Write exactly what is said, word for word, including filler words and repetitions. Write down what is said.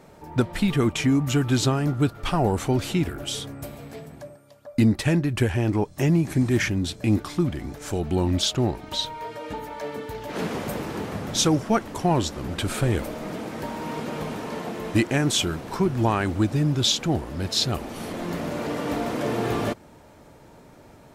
The pitot tubes are designed with powerful heaters, intended to handle any conditions, including full-blown storms. So what caused them to fail? The answer could lie within the storm itself.